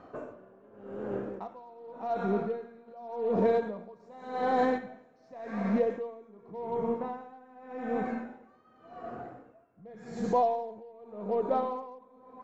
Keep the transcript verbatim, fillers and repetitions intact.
عبد الله الحسين سيد الكونين مصباح الهدى